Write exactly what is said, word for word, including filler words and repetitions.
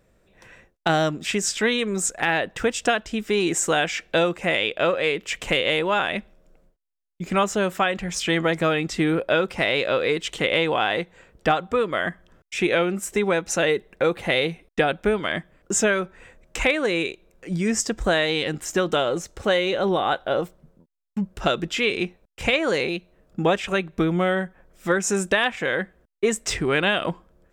Um, she streams at twitch.tv slash OK, O H K A Y. You can also find her stream by going to O K, O H K A Y dot boomer. She owns the website O K dot boomer. So Kaylee used to play, and still does, play a lot of P U B G. Kaylee, much like Boomer versus Dasher, is two and oh.